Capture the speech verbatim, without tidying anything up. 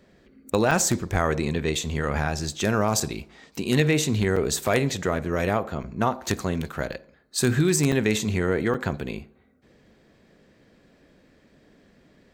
The last superpower the innovation hero has is generosity. The innovation hero is fighting to drive the right outcome, not to claim the credit. So who is the innovation hero at your company?